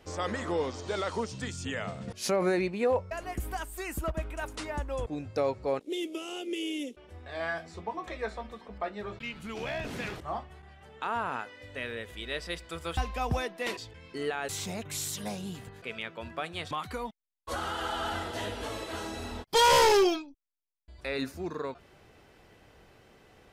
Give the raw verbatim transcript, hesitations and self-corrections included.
Amigos de la justicia. Sobrevivió al éxtasis Lovecraftiano junto con mi mami. Eh, supongo que ellos son tus compañeros influencers, ¿no? Ah, ¿te refieres a estos dos alcahuetes? La sex slave que me acompañes, Mako. ¡Boom! El furro.